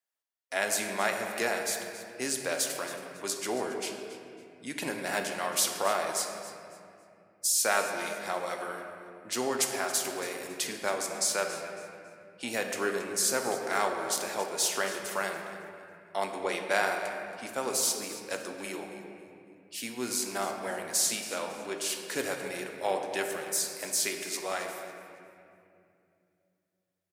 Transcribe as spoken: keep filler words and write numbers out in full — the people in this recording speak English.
As you might have guessed, his best friend was George. You can imagine our surprise. Sadly, however, George passed away in two thousand seven. He had driven several hours to help a stranded friend. On the way back, he fell asleep at the wheel. He was not wearing a seatbelt, which could have made all the difference and saved his life.